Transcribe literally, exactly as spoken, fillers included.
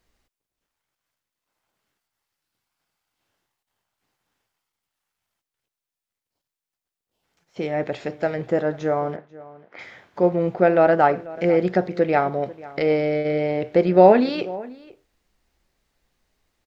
Sì, hai perfettamente ragione. Comunque, allora dai, eh, ricapitoliamo. Eh, per i voli